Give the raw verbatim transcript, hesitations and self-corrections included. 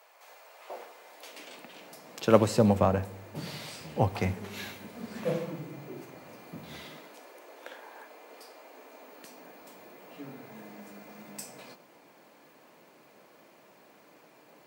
Ce la possiamo fare? Ok.